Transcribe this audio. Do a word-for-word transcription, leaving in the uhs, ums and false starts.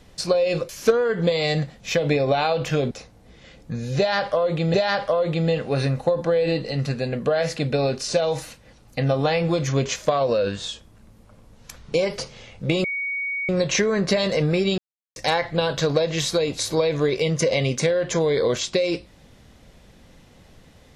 slave, third man shall be allowed to. That argument, that argument was incorporated into the Nebraska bill itself in the language which follows. It, being the true intent and meeting this act not to legislate slavery into any territory or state,